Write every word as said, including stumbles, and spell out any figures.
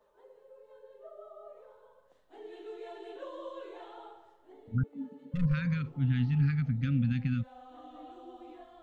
عايزين حاجة مش عايزين حاجة في الجنب ده كده.